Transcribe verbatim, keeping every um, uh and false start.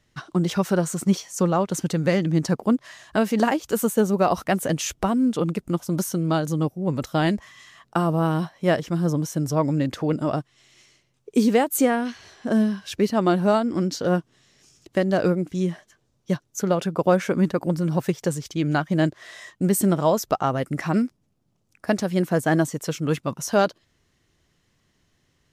Und ich hoffe, dass es nicht so laut ist mit den Wellen im Hintergrund. Aber vielleicht ist es ja sogar auch ganz entspannt und gibt noch so ein bisschen mal so eine Ruhe mit rein. Aber ja, ich mache so ein bisschen Sorgen um den Ton. Aber ich werde es ja äh, später mal hören. Und äh, wenn da irgendwie ja, zu laute Geräusche im Hintergrund sind, hoffe ich, dass ich die im Nachhinein ein bisschen rausbearbeiten kann. Könnte auf jeden Fall sein, dass ihr zwischendurch mal was hört.